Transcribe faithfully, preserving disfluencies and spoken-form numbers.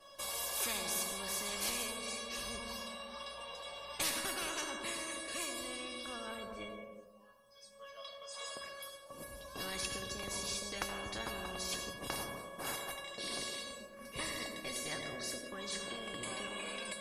Sense você vê. Eu acho que eu tinha assistido muito anúncio. Esse anúncio foi escolhido.